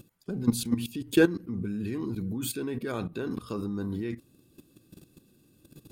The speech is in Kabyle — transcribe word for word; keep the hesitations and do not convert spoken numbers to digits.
Ad nesmekti kan belli deg ussan-agi iɛeddan xedmen yagi.